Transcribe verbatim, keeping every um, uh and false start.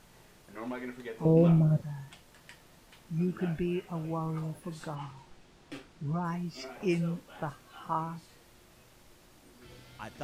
And nor am I going to forget the Oh, love. Mother, you can be a warrior for God. Rise in the heart